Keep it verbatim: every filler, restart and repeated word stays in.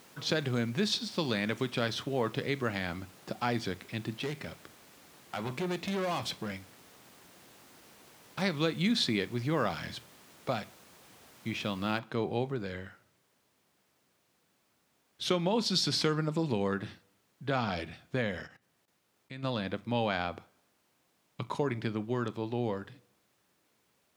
said to him, "This is the land of which I swore to Abraham, to Isaac, and to Jacob. I will give it to your offspring. I have let you see it with your eyes, but you shall not go over there." So Moses, the servant of the Lord, died there in the land of Moab, according to the word of the Lord,